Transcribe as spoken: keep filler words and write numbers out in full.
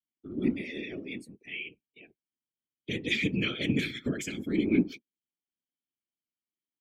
Aliens in pain. Yeah. It, it, no, it never works out for anyone.